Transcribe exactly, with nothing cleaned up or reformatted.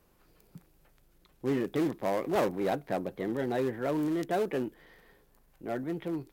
We was a timber fall. Well, we had felled the timber and I was rounding it out, and there'd been some